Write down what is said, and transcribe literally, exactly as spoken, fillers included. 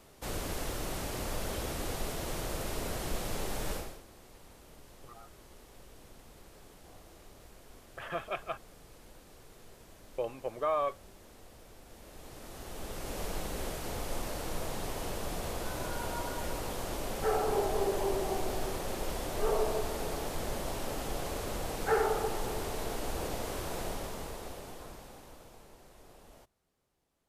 ผมผมก็